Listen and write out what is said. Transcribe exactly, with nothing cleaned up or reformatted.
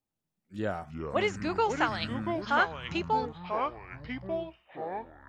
Yeah. yeah. What is Google what selling? Is Google huh? Selling? People? Huh? People? Huh?